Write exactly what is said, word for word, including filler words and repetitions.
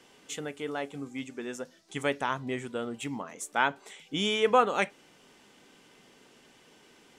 deixando aquele like no vídeo, beleza? Que vai estar me ajudando demais, tá? E, mano, aqui